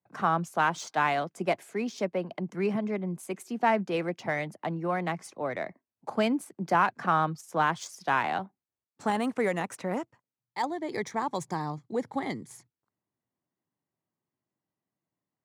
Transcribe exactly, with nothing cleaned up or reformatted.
com slash style to get free shipping and three sixty-five day returns on your next order. Quince.com slash style. Planning for your next trip? Elevate your travel style with Quince.